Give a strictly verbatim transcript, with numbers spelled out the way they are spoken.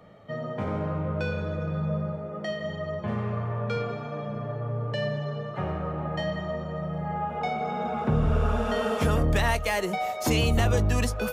Come back at it. She ain't never do this before.